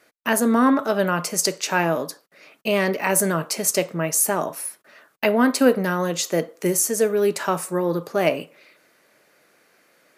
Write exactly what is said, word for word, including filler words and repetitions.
As a mom of an autistic child, and as an autistic myself, I want to acknowledge that this is a really tough role to play.